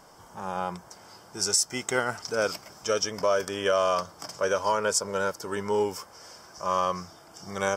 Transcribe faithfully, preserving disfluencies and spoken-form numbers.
Um, there's a speaker that, judging by the uh, by the harness, I'm gonna have to remove. Um, I'm gonna